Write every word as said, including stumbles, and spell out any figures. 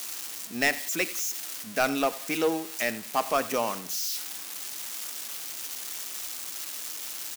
Netflix, Dunlopillo and Papa John's.